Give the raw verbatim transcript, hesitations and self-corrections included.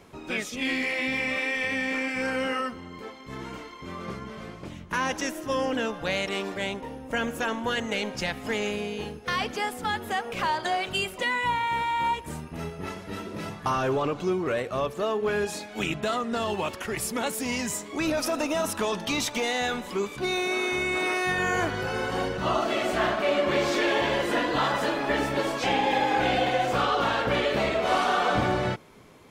this year. I just want a wedding ring from someone named Jeffrey. I just want some colored Easter eggs. I want a Blu-ray of The Wiz. We don't know what Christmas is. We have something else called Gish Gam Floofnir. All these happy wishes and lots of Christmas cheer is all I really want.